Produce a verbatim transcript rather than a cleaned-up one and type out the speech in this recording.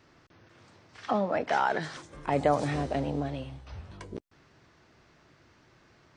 Oh my God, I don't have any money.